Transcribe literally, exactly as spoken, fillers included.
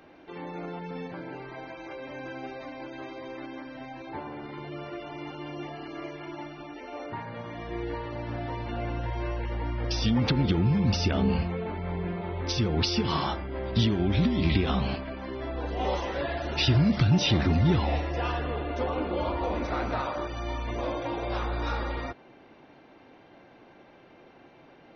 心中有梦想，脚下有力量。平凡且荣耀。加入中国共产党。